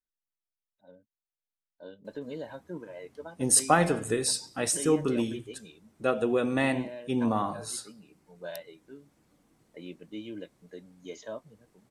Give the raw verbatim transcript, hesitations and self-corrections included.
In spite of this, I still believed that there were men in Mars.